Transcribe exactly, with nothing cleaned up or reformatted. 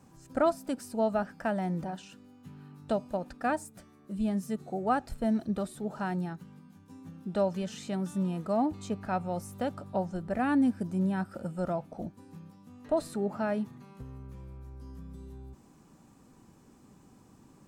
W prostych słowach kalendarz. To podcast w języku łatwym do słuchania. Dowiesz się z niego ciekawostek o wybranych dniach w roku. Posłuchaj.